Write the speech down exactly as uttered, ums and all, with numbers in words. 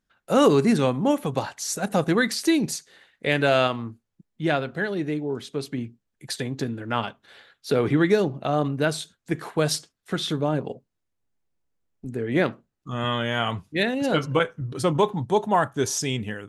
Oh, these are Morphobots. I thought they were extinct. And um, yeah, apparently they were supposed to be extinct and they're not. So here we go. Um, that's the quest for survival. There you go. Oh yeah, yeah, yeah. So, but so book bookmark this scene here.